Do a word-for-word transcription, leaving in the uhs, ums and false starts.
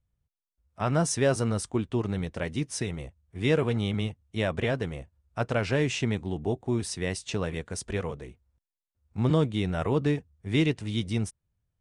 Она связана с культурными традициями, верованиями и обрядами, отражающими глубокую связь человека с природой. Многие народы верят в единство